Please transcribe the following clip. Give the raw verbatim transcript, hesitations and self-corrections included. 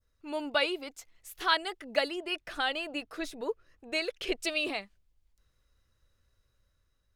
ਮੁੰਬਈ ਵਿੱਚ ਸਥਾਨਕ ਗਲੀ ਦੇ ਖਾਣੇ ਦੀ ਖ਼ੁਸ਼ਬੂ ਦਿਲ ਖਿੱਚਵੀਂ ਹੈ।